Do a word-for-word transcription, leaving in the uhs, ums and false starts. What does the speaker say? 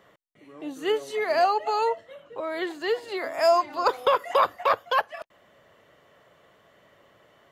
Is this your elbow? Or is this your elbow?